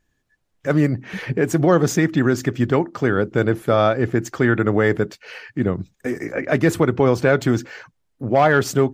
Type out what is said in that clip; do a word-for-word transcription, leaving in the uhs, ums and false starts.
I mean, it's more of a safety risk if you don't clear it than if uh, if it's cleared in a way that, you know, I, I guess what it boils down to is, why are snow